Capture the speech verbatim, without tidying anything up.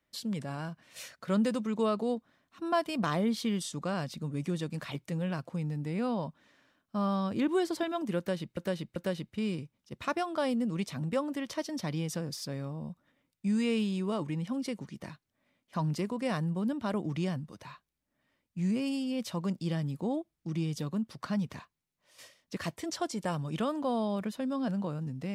습니다. 그런데도 불구하고 한마디 말 실수가 지금 외교적인 갈등을 낳고 있는데요. 어, 일부에서 설명드렸다시피 이제 파병가 있는 우리 장병들을 찾은 자리에서였어요. 유에이와 우리는 형제국이다. 형제국의 안보는 바로 우리 안보다. 유에이의 적은 이란이고 우리의 적은 북한이다. 이제 같은 처지다. 뭐 이런 거를 설명하는 거였는데